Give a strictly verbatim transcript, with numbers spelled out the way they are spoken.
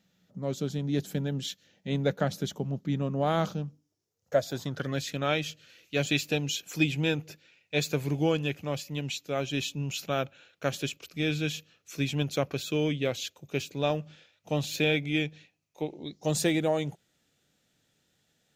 Nós hoje em dia defendemos ainda castas como o Pinot Noir, castas internacionais, e às vezes temos, felizmente, esta vergonha que nós tínhamos de, às vezes, de mostrar castas portuguesas. Felizmente já passou, e acho que o Castelão consegue, consegue ir ao encontro